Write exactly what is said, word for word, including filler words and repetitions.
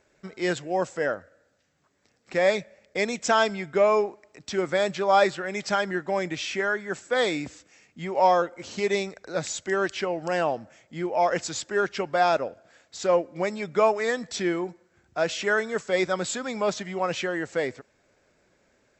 is warfare. Okay? Anytime you go to evangelize or anytime you're going to share your faith, you are hitting a spiritual realm. You are, it's a spiritual battle. So when you go into uh, sharing your faith, I'm assuming most of you want to share your faith.